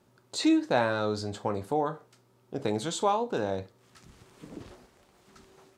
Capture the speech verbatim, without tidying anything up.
two thousand twenty-four, and things are swell today.